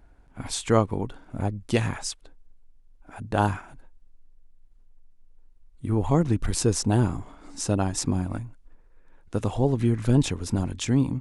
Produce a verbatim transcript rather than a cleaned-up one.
I struggled. I gasped. I died. "You will hardly persist now," said I, smiling, "that the whole of your adventure was not a dream.